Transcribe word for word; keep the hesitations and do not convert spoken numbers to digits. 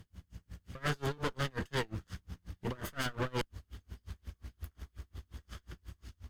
But ours is a little bit later too. You might try and wait.